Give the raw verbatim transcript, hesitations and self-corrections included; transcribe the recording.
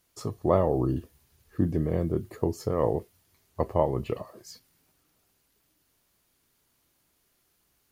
Joseph Lowery, who demanded Cosell apologize.